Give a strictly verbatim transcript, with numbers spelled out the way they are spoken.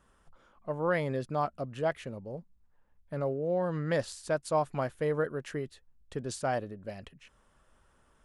of rain is not objectionable, and a warm mist sets off my favorite retreat to decided advantage.